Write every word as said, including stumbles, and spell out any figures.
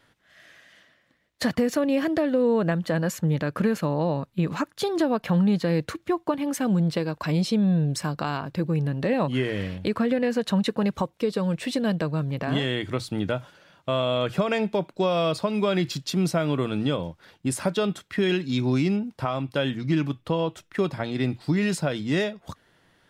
자, 대선이 한 달도 남지 않았습니다. 그래서 이 확진자와 격리자의 투표권 행사 문제가 관심사가 되고 있는데요. 예. 이 관련해서 정치권이 법 개정을 추진한다고 합니다. 예, 그렇습니다. 어, 현행법과 선관위 지침상으로는요, 이 사전 투표일 이후인 다음 달 육 일부터 투표 당일인 구 일 사이에 확